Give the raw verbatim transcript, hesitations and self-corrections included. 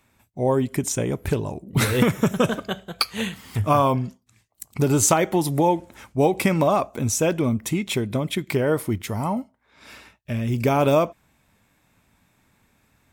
or you could say a pillow. um, the disciples woke woke him up and said to him, "Teacher, don't you care if we drown?" And he got up